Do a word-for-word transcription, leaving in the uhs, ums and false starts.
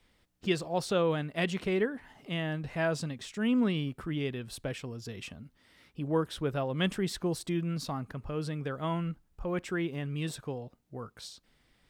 He is also an educator and has an extremely creative specialization. He works with elementary school students on composing their own poetry and musical works.